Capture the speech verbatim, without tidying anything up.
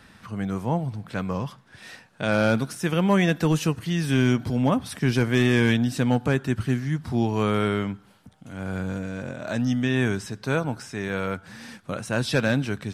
premier novembre, donc la mort. Euh, donc c'était vraiment une interro surprise pour moi parce que j'avais initialement pas été prévu pour euh, euh, animer cette heure. Donc c'est euh, voilà, c'est un challenge que